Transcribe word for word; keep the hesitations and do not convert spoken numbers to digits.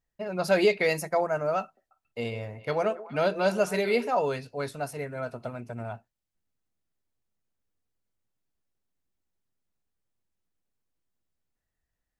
No sabía que habían sacado una nueva. Eh, qué bueno. ¿No, no es la serie vieja o es, o es una serie nueva, totalmente nueva?